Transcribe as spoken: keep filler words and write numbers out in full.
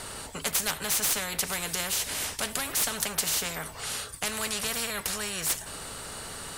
It's not necessary to bring a dish, but bring something to share. And when you get here, please